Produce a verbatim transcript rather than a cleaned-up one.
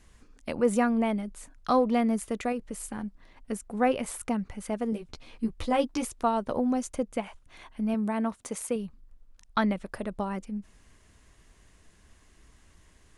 It was young Leonard's, old Leonard's the draper's son, as great a scamp as ever lived, who plagued his father almost to death and then ran off to sea. I never could abide him.